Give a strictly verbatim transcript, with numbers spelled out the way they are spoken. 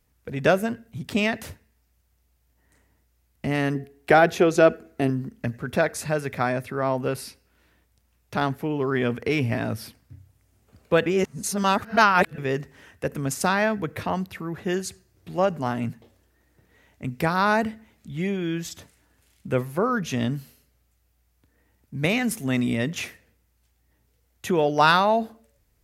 But he doesn't. He can't. And God shows up and, and protects Hezekiah through all this tomfoolery of Ahaz. But it's David that the Messiah would come through his bloodline. And God used the virgin, man's lineage, to allow